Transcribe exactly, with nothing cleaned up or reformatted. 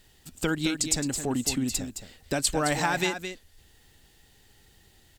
thirty-eight to ten to forty-two to ten. That's where I have it.